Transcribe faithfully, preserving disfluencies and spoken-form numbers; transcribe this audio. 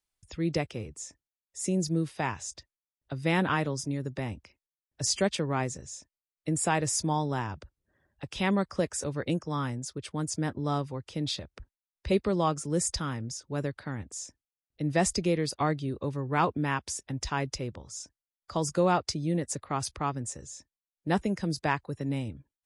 Three decades. Scenes move fast. A van idles near the bank. A stretcher rises. Inside a small lab, a camera clicks over ink lines which once meant love or kinship. Paper logs list times, weather currents. Investigators argue over route maps and tide tables. Calls go out to units across provinces. Nothing comes back with a name.